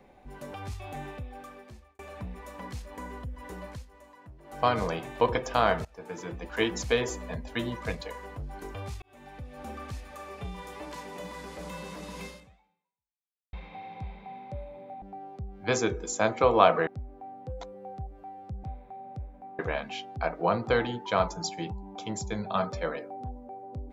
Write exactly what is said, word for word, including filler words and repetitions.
Finally, book a time to visit the CreateSpace and three D printer. Visit the Central Library branch at one thirty Johnson Street, Kingston, Ontario.